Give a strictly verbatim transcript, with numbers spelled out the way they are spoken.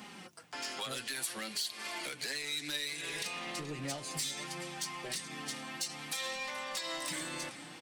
What a difference a day made. Willie Nelson.